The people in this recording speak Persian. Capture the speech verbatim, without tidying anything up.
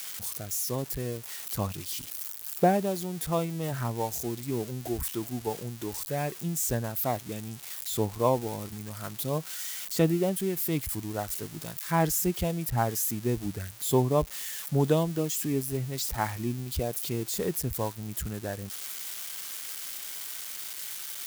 مختصات تاریکی. بعد از اون تایم هواخوری و اون گفتگو با اون دختر، این سه نفر یعنی سهراب و آرمین و همتا شدیداً توی فکر فرو رفته بودن. هر سه کمی ترسیده بودن. سهراب مدام داشت توی ذهنش تحلیل میکرد که چه اتفاقی میتونه در این